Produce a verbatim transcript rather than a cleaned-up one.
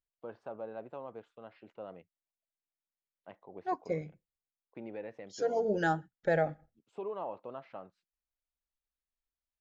per salvare la vita a una persona scelta da me. Ecco, questo è Ok, quello che... Quindi, per esempio, solo una però. solo una volta, una chance.